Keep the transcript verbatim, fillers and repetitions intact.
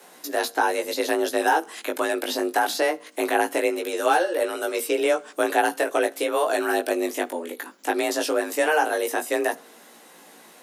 de hasta dieciséis años de edad que pueden presentarse en carácter individual en un domicilio o en carácter colectivo en una dependencia pública. También se subvenciona la realización de